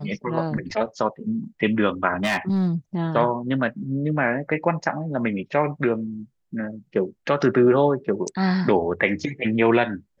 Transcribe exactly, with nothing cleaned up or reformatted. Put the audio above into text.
Nghĩa sau đó Rồi. mình cho cho thêm, thêm đường vào nha. Ừ, rồi. Cho nhưng mà nhưng mà cái quan trọng ấy là mình phải cho đường ờ, kiểu cho từ từ thôi, kiểu À, đổ thành chia thành nhiều lần.